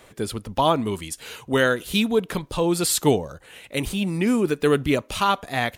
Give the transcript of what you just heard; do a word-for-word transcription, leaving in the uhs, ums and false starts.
this with the Bond movies, where he would compose a score and he knew that there would be a pop act